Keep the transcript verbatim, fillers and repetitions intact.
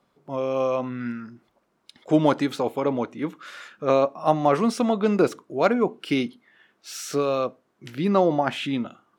cu motiv sau fără motiv, am ajuns să mă gândesc, oare e ok să vină o mașină